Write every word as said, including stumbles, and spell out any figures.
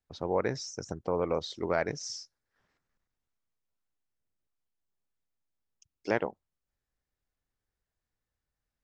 los sabores, está en todos los lugares. Claro,